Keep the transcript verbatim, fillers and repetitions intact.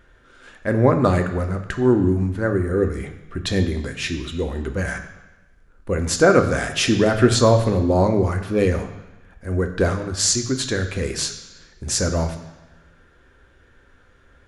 and one night went up to her room very early, pretending that she was going to bed. But instead of that, she wrapped herself in a long white veil and went down a secret staircase and set off